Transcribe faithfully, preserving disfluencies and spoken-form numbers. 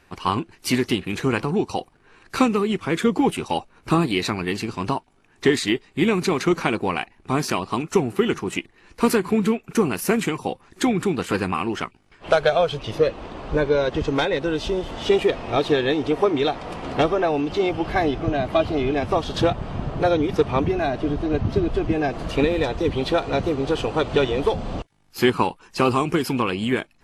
唐骑着电瓶车来到路口，看到一排车过去后，他也上了人行横道。这时，一辆轿车开了过来，把小唐撞飞了出去。他在空中转了三圈后，重重地摔在马路上。大概二十几岁，那个就是满脸都是鲜鲜血，而且人已经昏迷了。然后呢，我们进一步看以后呢，发现有一辆肇事车。那个女子旁边呢，就是这个这个这边呢，停了一辆电瓶车，那电瓶车损坏比较严重。随后，小唐被送到了医院。